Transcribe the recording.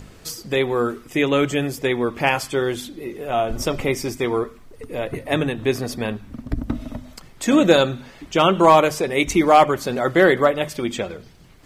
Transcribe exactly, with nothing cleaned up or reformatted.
They were theologians, they were pastors, uh, in some cases they were uh, eminent businessmen. Two of them, John Broadus and A T Robertson, are buried right next to each other.